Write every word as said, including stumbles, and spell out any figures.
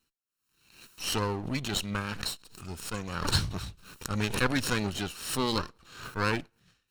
So we just maxed the thing out. I mean, everything was just full up, right?